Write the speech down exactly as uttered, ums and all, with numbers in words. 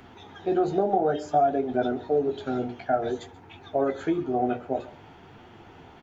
It was no more exciting than an overturned carriage or a tree blown across.